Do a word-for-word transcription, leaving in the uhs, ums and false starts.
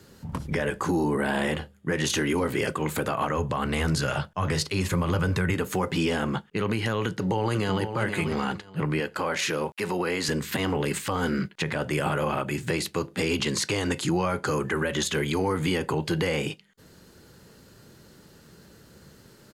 Got a cool ride? Register your vehicle for the Auto Bonanza, August eighth from eleven thirty to four p.m. It'll be held at the bowling alley parking lot. It'll be a car show, giveaways, and family fun. Check out the Auto Hobby Facebook page and scan the Q R code to register your vehicle today.